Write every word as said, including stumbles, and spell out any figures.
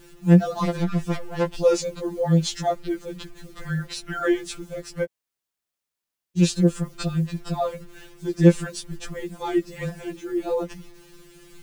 When a live anything more pleasant or more instructive than to compare experience with expectation. Register from time to time the difference between idea and reality.